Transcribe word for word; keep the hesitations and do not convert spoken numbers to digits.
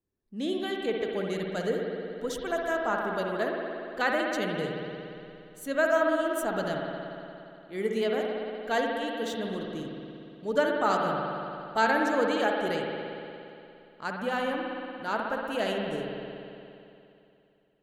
நீங்கள் கேட்டுக்கொண்டிருப்பது புஷ்பலதா பார்த்திபனுடன் கதை செண்டு. சிவகாமியின் சபதம். எழுதியவர் கல்கி கிருஷ்ணமூர்த்தி. முதல் பாகம். பரஞ்சோதி யாத்திரை. அத்தியாயம் நாற்பத்தி ஐந்து.